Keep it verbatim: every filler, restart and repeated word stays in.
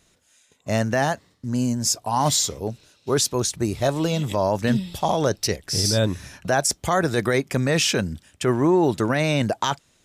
And that means also we're supposed to be heavily involved in politics. Amen. That's part of the Great Commission, to rule, to reign, to